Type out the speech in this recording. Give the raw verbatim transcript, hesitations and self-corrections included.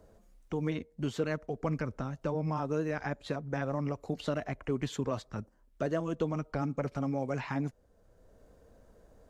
तुम्ही दुसरं app open करता तेव्हा माझं या ॲपच्या बॅकग्राऊंडला खूप साऱ्या ॲक्टिव्हिटीज सुरू असतात, त्याच्यामुळे तुम्हाला काम करताना मोबाईल हँग